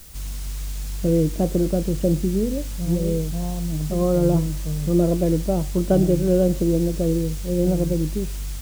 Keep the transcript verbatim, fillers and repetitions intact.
Vous savez, le quatre cents civils. Oh là là, je ne me rappelle pas. Pourtant, je ne me rappelle pas. Je ne me rappelle plus.